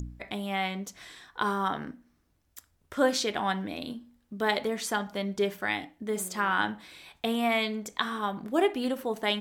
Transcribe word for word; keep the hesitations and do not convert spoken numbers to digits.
and um, push it on me. But there's something different this time. And um, what a beautiful thing